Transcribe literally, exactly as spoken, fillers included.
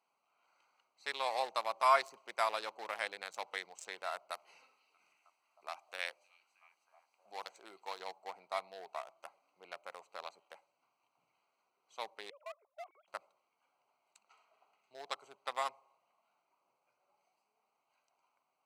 silloin oltava, tai sitten pitää olla joku rehellinen sopimus siitä, että lähtee vuodeksi Y K-joukkoihin tai muuta, että millä perusteella sitten sopii. Muuta kysyttävää?